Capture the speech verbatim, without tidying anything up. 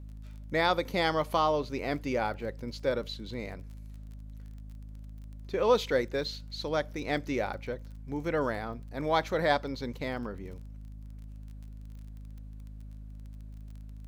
Now the camera follows the empty object instead of Suzanne. To illustrate this, select the empty object, move it around, and watch what happens in camera view.